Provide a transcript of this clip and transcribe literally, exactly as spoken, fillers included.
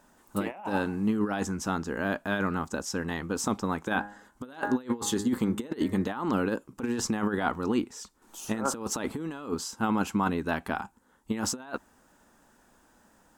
like yeah. the New Rising Suns, or I, I don't know if that's their name, but something like that. But that label's just, you can get it, you can download it, but it just never got released. Sure. And so it's like, who knows how much money that got? You know, so that